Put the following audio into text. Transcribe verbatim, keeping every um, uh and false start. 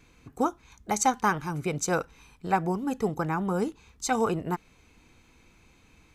Quốc đã trao tặng hàng viện trợ là bốn mươi thùng quần áo mới cho hội nạn